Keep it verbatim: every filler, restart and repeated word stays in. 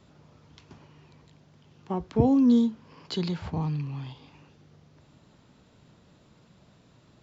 пополни телефон мой